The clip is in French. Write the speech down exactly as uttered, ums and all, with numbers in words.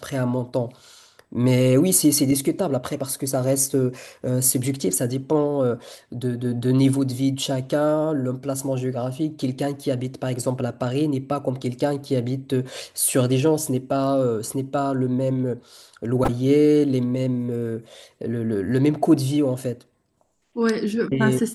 après un montant. Mais oui, c'est c'est discutable après parce que ça reste euh, euh, subjectif, ça dépend euh, de, de, de niveau de vie de chacun, l'emplacement géographique. Quelqu'un qui habite par exemple à Paris n'est pas comme quelqu'un qui habite euh, sur des gens, ce n'est pas, euh, ce n'est pas le même loyer, les mêmes, euh, le, le- le même coût de vie en fait. Ouais, je, enfin, Et c'est